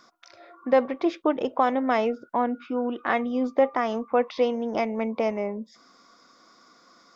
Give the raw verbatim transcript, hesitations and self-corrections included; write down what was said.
The British could economize on fuel and use the time for training and maintenance.